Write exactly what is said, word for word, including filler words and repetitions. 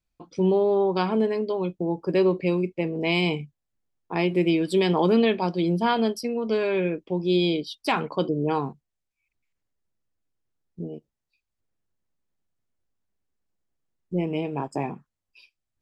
부모가 하는 행동을 보고 그대로 배우기 때문에 아이들이 요즘엔 어른을 봐도 인사하는 친구들 보기 쉽지 않거든요. 네, 네네, 맞아요.